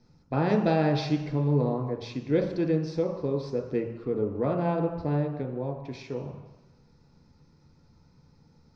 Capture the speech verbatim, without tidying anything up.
By and by she come along, and she drifted in so close that they could 'a' run out a plank and walked ashore.